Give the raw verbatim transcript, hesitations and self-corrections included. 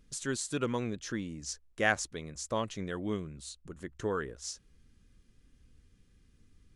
Sisters stood among the trees, gasping and staunching their wounds, but victorious.